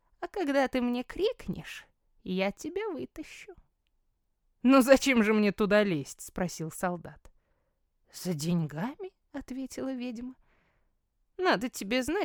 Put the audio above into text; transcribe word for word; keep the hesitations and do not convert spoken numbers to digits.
А когда ты мне крикнешь, я тебя вытащу». «Ну зачем же мне туда лезть?» — спросил солдат. «За деньгами», — ответила ведьма. «Надо тебе знать,